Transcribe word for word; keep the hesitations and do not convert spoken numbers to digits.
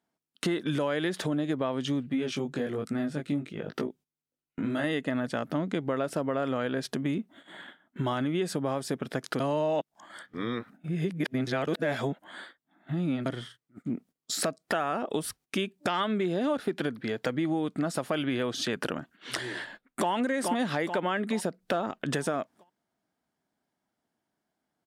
कि लॉयलिस्ट होने के बावजूद भी अशोक गहलोत ने ऐसा क्यों किया। तो मैं ये कहना चाहता हूँ कि बड़ा सा बड़ा लॉयलिस्ट भी मानवीय स्वभाव से पृथक तो हो, पर सत्ता उसकी काम भी है और फितरत भी है, तभी वो उतना सफल भी है उस क्षेत्र में। कांग्रेस में हाईकमांड की सत्ता जैसा